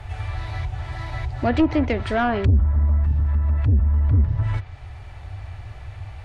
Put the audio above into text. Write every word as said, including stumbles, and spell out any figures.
What do you think they're drawing?